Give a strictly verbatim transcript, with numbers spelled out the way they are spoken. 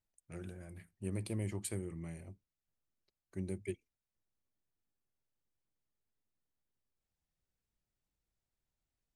Öyle yani. Yemek yemeyi çok seviyorum ben ya. Günde bir.